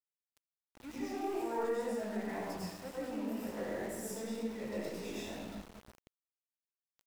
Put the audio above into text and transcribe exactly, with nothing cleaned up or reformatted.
Usually forage is underground, looking for associated vegetation.